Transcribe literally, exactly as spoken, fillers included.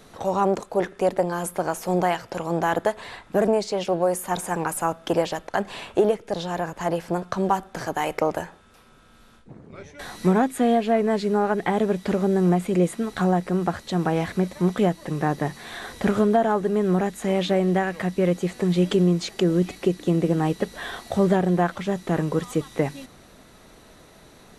Қоғамдық көліктердің аздығы сондай-ақ тұрғындарды бірнеше жыл бойы сарсаңға салып келе жатқан электр жарығы тарифінің қымбаттығы да айтылды. Мұрат саяжайына жиналған әрбір тұрғынның мәселесін қала әкімі Бақытжан Баяхметов мұқият тыңдады. Тұрғындар алдымен Мұрат саяжайындағы кооперативтің жеке меншікке өтіп кеткендігін айтып, қолдарында құжаттарын көрсетті.